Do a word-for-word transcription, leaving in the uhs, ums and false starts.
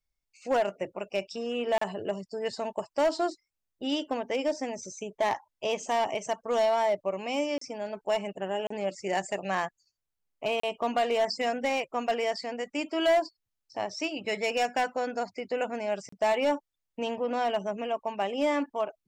fuerte, porque aquí las- los estudios son costosos y como te digo, se necesita esa, esa prueba de por medio y si no, no puedes entrar a la universidad a hacer nada. Eh, con validación de, con validación de títulos, o sea, sí, yo llegué acá con dos títulos universitarios, ninguno de los dos me lo convalidan por